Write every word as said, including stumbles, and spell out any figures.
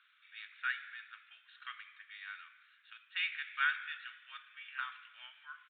the excitement of folks coming to Guyana. So take advantage of what we have to offer.